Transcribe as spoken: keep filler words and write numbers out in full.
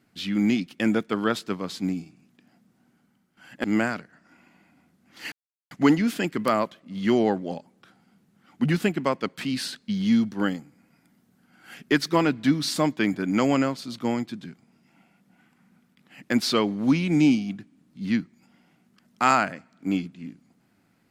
is unique and that the rest of us need and matter. When you think about your walk, when you think about the peace you bring, it's going to do something that no one else is going to do. And so we need you. I need you.